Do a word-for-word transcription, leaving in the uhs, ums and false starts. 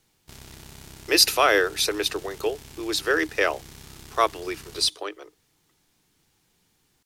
"Missed fire," said Mister Winkle, who was very pale, probably from disappointment.